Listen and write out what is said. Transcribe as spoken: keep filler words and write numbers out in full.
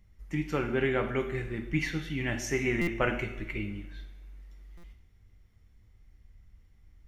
El distrito alberga bloques de pisos y una serie de parques pequeños.